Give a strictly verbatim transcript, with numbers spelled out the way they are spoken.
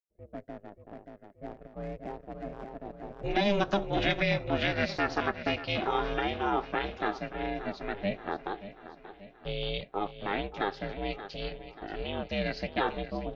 नहीं मतलब मुझे भी मुझे जैसे ऐसा लगता है कि ऑनलाइन और ऑफलाइन क्लासेस में जैसे मैं देख रहा था कि ऑफलाइन क्लासेस में एक चीज नहीं होती है, जैसे कि आपको